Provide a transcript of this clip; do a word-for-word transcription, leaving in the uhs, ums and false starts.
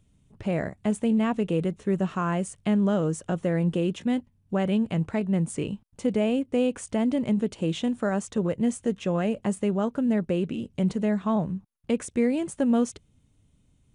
pair as they navigated through the highs and lows of their engagement, wedding and pregnancy. Today, they extend an invitation for us to witness the joy as they welcome their baby into their home. Experience the most